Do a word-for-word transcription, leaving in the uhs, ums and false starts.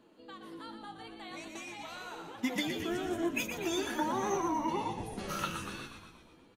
Hindi ba? Hindi ba?